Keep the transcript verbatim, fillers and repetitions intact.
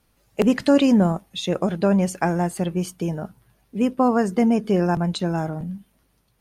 Viktorino, ŝi ordonis al la servistino, vi povas demeti la manĝilaron.